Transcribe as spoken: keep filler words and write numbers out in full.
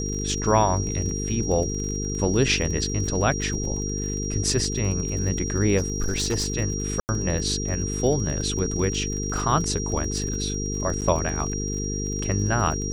Strong and feeble volition is intellectual, consisting in the degree of persistent firmness and fullness with which consequences are thought out, cannot